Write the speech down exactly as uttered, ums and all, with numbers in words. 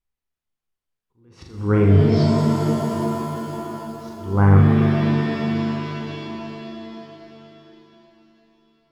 List of rings, lamp.